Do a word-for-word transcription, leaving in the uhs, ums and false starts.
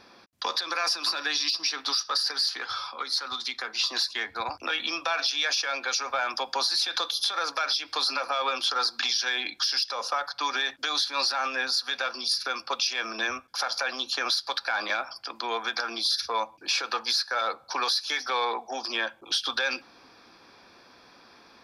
Potem razem znaleźliśmy się w duszpasterstwie ojca Ludwika Wiśniewskiego. No i im bardziej ja się angażowałem w opozycję, to coraz bardziej poznawałem coraz bliżej Krzysztofa, który był związany z wydawnictwem podziemnym, kwartalnikiem Spotkania. To było wydawnictwo środowiska kulowskiego, głównie studentów.